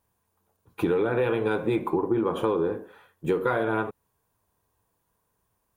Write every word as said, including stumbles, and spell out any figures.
Kirolariarengandik hurbil bazaude, jokaeran